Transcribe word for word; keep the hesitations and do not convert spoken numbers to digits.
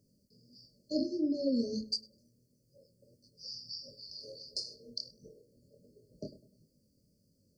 I don't know yet.